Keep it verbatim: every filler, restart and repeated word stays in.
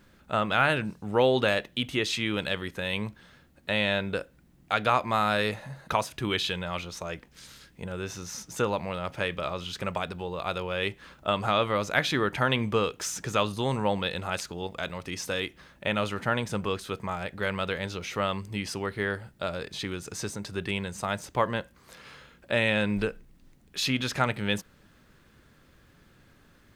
Um, I had enrolled at E T S U and everything, and I got my cost of tuition, and I was just like, you know, this is still a lot more than I pay, but I was just going to bite the bullet either way. Um, however, I was actually returning books because I was dual enrollment in high school at Northeast State, and I was returning some books with my grandmother, Angela Schrum, who used to work here. Uh, she was assistant to the dean in science department, and she just kind of convinced